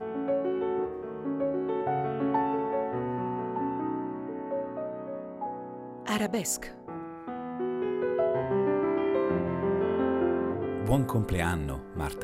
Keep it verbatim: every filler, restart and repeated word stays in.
Arabesque. Buon compleanno, Marta.